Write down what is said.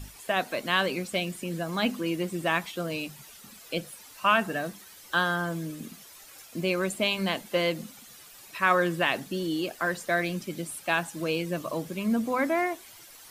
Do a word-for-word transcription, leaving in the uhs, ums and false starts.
set, but now that you're saying seems unlikely, this is actually, it's positive. Um, they were saying that the powers that be are starting to discuss ways of opening the border.